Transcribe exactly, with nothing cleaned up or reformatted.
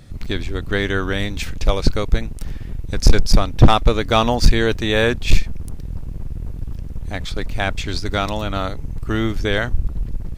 gives you a greater range for telescoping. It sits on top of the gunnels here at the edge. Actually captures the gunnel in a groove there.